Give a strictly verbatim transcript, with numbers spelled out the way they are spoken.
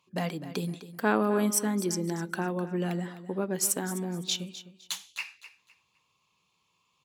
baliddene. Kaawa w'ensangi zino akaawa bulala oba bassaamu ki?